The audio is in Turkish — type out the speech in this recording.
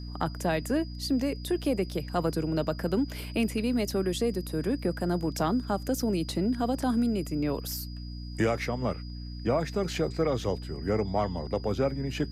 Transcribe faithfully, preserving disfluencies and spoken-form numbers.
aktardı. Şimdi Türkiye'deki hava durumuna bakalım. N T V Meteoroloji Editörü Gökhan Abur'dan hafta sonu için hava tahminini dinliyoruz. İyi akşamlar. Yağışlar sıcaklıkları azaltıyor. Yarın Marmara'da pazar günü ise